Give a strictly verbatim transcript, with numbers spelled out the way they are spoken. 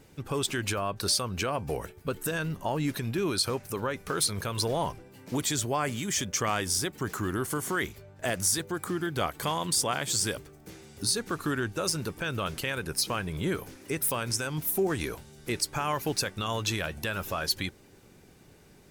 and post your job to some job board, but then all you can do is hope the right person comes along. Which is why you should try ZipRecruiter for free at zip recruiter dot com slash zip. ZipRecruiter doesn't depend on candidates finding you. It finds them for you. Its powerful technology identifies people